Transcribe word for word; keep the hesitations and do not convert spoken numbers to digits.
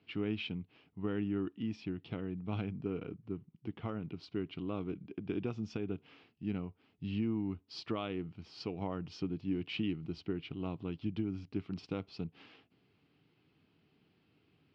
situation where you're easier carried by the the, the current of spiritual love. It, it, it doesn't say that, you know, you strive so hard so that you achieve the spiritual love. Like, you do these different steps, and